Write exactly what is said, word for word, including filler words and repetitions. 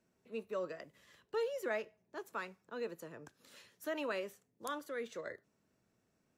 Make me feel good. But he's right. That's fine. I'll give it to him. So anyways, long story short,